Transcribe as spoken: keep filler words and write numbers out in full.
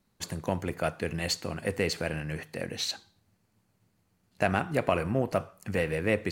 komplikaatioiden estoon eteisverinnän yhteydessä. Tämä ja paljon muuta double-u double-u double-u piste